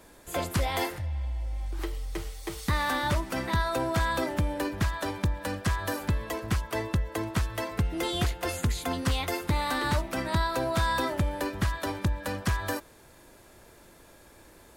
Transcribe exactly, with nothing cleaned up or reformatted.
Serce au, au, au. Мир, послушай меня. Ау, ау, ау.